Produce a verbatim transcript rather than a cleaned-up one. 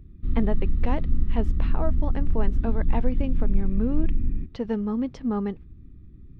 and that the gut has powerful influence over everything from your mood to the moment-to-moment